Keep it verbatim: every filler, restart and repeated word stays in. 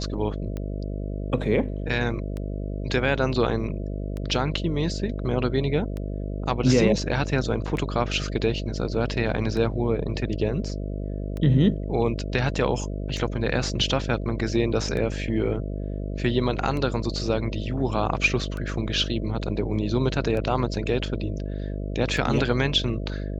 geworfen. Okay. Ähm, der wäre dann so ein Junkie-mäßig, mehr oder weniger. Aber das yeah, Ding yeah. ist, er hatte ja so ein fotografisches Gedächtnis, also er hatte ja eine sehr hohe Intelligenz. Mhm. Und der hat ja auch, ich glaube in der ersten Staffel hat man gesehen, dass er für, für jemand anderen sozusagen die Jura-Abschlussprüfung geschrieben hat an der Uni. Somit hat er ja damals sein Geld verdient. Der hat für andere yeah. Menschen